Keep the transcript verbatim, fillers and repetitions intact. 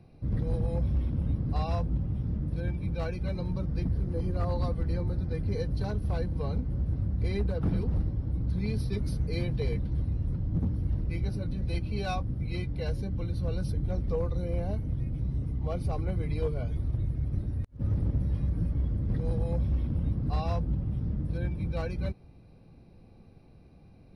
तो आप जो इनकी गाड़ी का नंबर दिख नहीं रहा होगा वीडियो में, तो देखिए H R five one A W three six eight eight. ठीक है सर जी, देखिए आप ये कैसे पुलिस वाले सिग्नल तोड़ रहे हैं, हमारे सामने वीडियो है। तो आप जो इनकी गाड़ी का